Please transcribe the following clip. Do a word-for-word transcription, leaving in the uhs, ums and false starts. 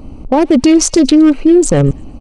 Why the deuce did you refuse him?